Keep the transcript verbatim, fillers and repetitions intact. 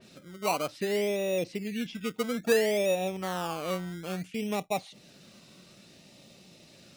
Guarda, se, se mi dici che comunque è, una, è, un, è un film appassionante